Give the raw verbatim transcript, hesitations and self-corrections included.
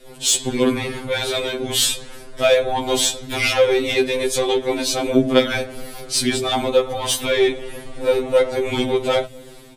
Wspólnotnie vezane uz taj odnos države i jedinica lokalne samouprave. Svi znamo da postoji dakle, mnogo takvih